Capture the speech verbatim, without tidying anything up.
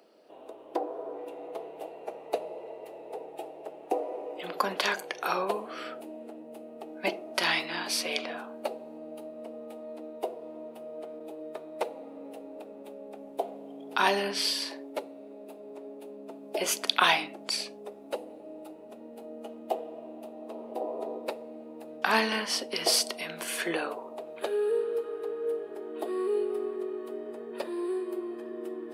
Nimm Kontakt auf mit deiner Seele. Alles ist eins. Alles ist im Flow.